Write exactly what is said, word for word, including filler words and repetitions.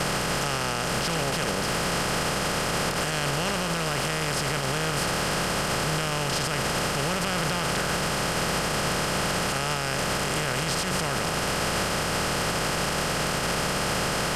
uh, Joel killed. And one of them, they're like, hey, is he going to live? No. She's like, but what if I have a doctor? Uh, you know, he's too far gone.